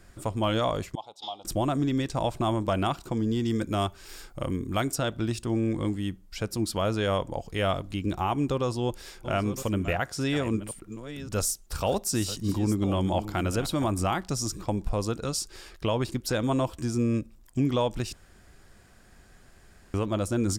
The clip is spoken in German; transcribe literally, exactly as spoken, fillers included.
Einfach mal, ja, ich mache jetzt mal eine zweihundert Millimeter Aufnahme bei Nacht, kombiniere die mit einer ähm, Langzeitbelichtung, irgendwie schätzungsweise ja auch eher gegen Abend oder so, ähm, von einem Bergsee, und das traut sich im Grunde genommen auch keiner. Selbst wenn man sagt, dass es ein Composite ist, glaube ich, gibt es ja immer noch diesen unglaublich, wie soll man das nennen, es